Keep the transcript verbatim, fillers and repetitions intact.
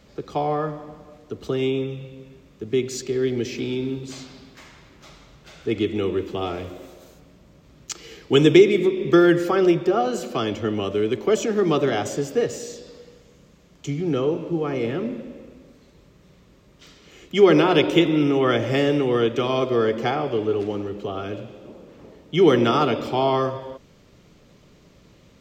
The car, the plane, the big scary machines, they give no reply. When the baby bird finally does find her mother, the question her mother asks is this: do you know who I am? You are not a kitten or a hen or a dog or a cow, the little one replied. You are not a car.